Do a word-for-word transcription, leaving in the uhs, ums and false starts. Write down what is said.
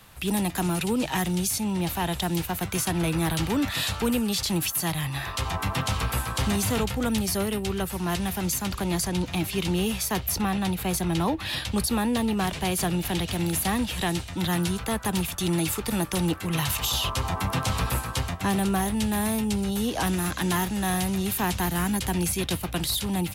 binana Kamarony ary misy ny miafaratra amin'ny fahafatesan'ilay niarambony ho ny ministry ny fitsarana. Ny isa roapolo amin'izao ireo olona vao marina fa misantoka ny asan'ny infirmier sady tsy manana ny fahaiza-manao no tsy manana ny mari-pahaiza mifandraika amin'izany raha ny hita tamin'ny fidinina ifotony nataon'ny olavitra. Anamarina ny ana anarina ny fahatarana tamin'ny sehatra fampandrosoana ny